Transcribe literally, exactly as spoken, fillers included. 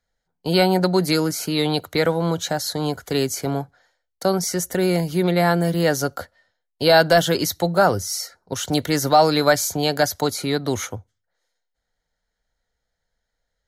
Я не добудилась ее ни к первому часу, ни к третьему. Тон сестры Юмилианы резок. Я даже испугалась, уж не призвал ли во сне Господь ее душу.